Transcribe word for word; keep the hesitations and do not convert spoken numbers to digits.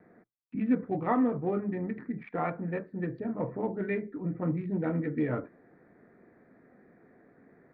Diese Programme wurden den Mitgliedstaaten letzten Dezember vorgelegt und von diesen dann gewährt.